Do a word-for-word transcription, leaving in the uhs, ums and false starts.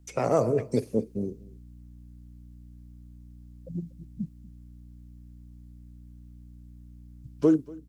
sabe? Pois,